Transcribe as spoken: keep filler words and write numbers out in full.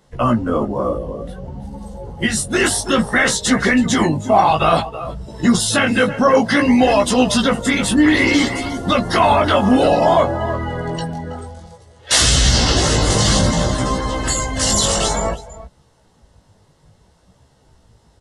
Underworld. Is this the best you can do, Father? You send a broken mortal to defeat me, the god of war?